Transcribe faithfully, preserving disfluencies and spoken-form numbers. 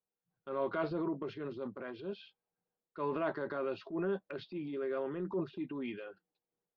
En el cas d'agrupacions d'empreses, caldrà que cadascuna estigui legalment constituïda.